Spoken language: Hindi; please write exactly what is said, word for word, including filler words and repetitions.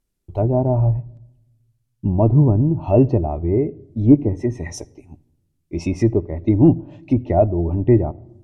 होता जा रहा है। मधुवन हल चलावे ये कैसे सह सकती हूँ। इसी से तो कहती हूँ कि क्या दो घंटे जाग